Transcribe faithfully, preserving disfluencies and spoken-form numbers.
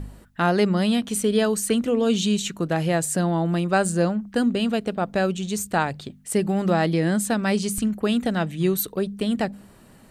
A Alemanha, que seria o centro logístico da reação a uma invasão, também vai ter papel de destaque. Segundo a aliança, mais de cinquenta navios, oitenta